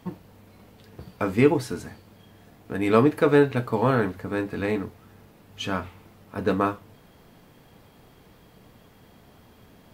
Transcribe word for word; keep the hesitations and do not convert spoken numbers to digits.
הווירוס הזה, ואני לא מתכוונת לקורונה, אני מתכוונת אלינו, שהאדמה